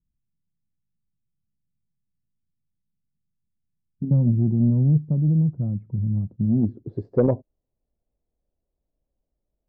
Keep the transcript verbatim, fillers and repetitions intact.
Não, digo, não o Estado Democrático, Renato, não isso. O sistema